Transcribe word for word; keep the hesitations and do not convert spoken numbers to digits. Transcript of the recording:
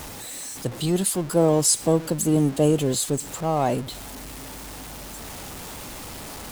The beautiful girl spoke of the invaders with pride.